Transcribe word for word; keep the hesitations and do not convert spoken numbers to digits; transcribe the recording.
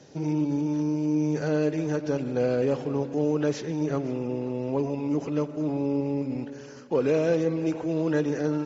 آلهة لا يخلقون شيئا وهم يخلقون ولا يملكون لأن